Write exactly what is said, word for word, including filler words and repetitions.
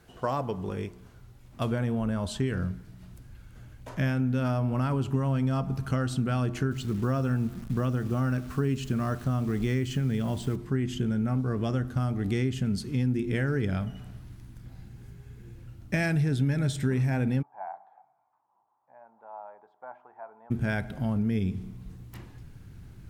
probably, of anyone else here. And um, when I was growing up at the Carson Valley Church of the Brethren, Brother Garnett preached in our congregation. He also preached in a number of other congregations in the area. And his ministry had an impact. And uh, it especially had an impact on me.